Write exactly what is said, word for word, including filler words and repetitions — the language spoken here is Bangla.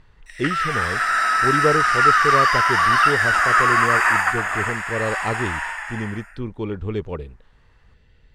এই সময় পরিবারের সদস্যরা তাকে দ্রুত হাসপাতালে নেওয়ার উদ্যোগ গ্রহণ করার আগেই তিনি মৃত্যুর কোলে ঢলে পড়েন।